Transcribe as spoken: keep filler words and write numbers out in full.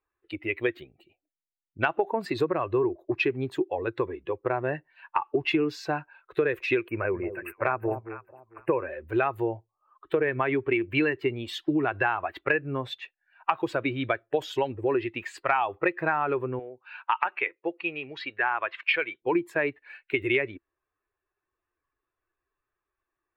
tie kvetinky. Napokon si zobral do rúk učebnicu o letovej doprave a učil sa, ktoré včielky majú lietať vpravo, ktoré vľavo, ktoré majú pri vyletení z úľa dávať prednosť, ako sa vyhýbať poslom dôležitých správ pre kráľovnú a aké pokyny musí dávať včelí policajt, keď riadí